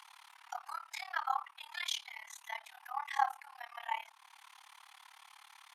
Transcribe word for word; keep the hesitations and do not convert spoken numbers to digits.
A good thing about English is that you don't have to memorize